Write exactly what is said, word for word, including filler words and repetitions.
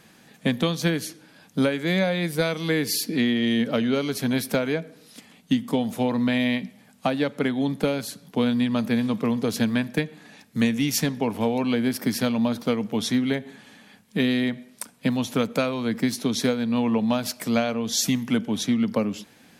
Entonces, la idea es darles, eh, ayudarles en esta área, y conforme haya preguntas, pueden ir manteniendo preguntas en mente. Me dicen, por favor, la idea es que sea lo más claro posible. Eh, hemos tratado de que esto sea de nuevo lo más claro, simple posible para ustedes.